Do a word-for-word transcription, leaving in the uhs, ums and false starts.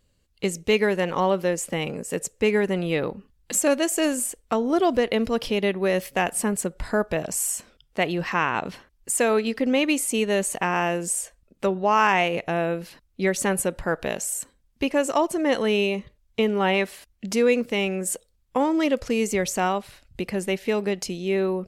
is bigger than all of those things. It's bigger than you. So this is a little bit implicated with that sense of purpose that you have. So you could maybe see this as the why of your sense of purpose. Because ultimately in life, doing things only to please yourself because they feel good to you